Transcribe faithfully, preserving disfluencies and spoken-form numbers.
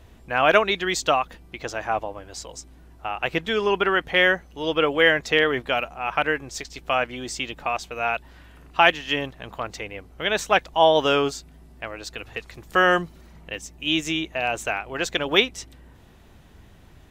Now I don't need to restock because I have all my missiles. Uh, I could do a little bit of repair, a little bit of wear and tear. We've got one hundred sixty-five U E C to cost for that. Hydrogen and Quantanium. We're going to select all those and we're just going to hit confirm, and it's easy as that. We're just going to wait